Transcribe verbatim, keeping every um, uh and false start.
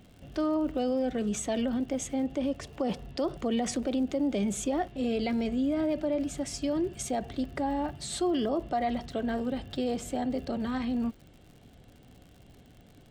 Luego de revisar los antecedentes expuestos por la superintendencia, eh, la medida de paralización se aplica solo para las tronaduras que sean detonadas en un